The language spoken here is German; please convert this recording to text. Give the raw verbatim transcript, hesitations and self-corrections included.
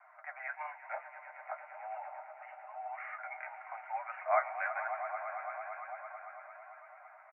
gewesen, ne? Also so nicht so schlimm ins Kontor geschlagen wäre.